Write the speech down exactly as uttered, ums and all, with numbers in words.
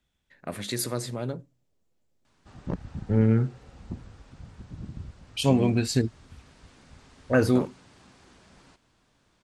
Aber verstehst du, was ich meine? Mhm. Schon so ein Mhm. bisschen. Also, Ja.